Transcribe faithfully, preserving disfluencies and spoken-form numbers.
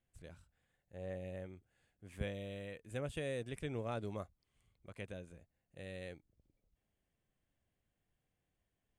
הצליח. וזה מה שהדליק לי נורה אדומה בקטע הזה.